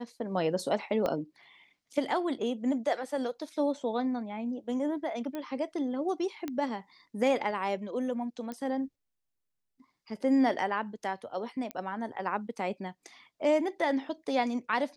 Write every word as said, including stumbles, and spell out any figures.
في المَيّة، ده سؤال حلو أوي. في الأول إيه، بنبدأ مثلًا لو الطفل وهو صغنّن يا عيني، بنبدأ نجيب له الحاجات اللي هو بيحبها، زي الألعاب، نقول لمامته مثلًا هاتي لنا الألعاب بتاعته، أو إحنا يبقى معانا الألعاب بتاعتنا. آآ نبدأ نحُط يعني عارف